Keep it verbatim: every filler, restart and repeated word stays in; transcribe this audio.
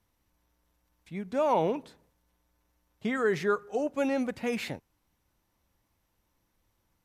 If you don't, here is your open invitation.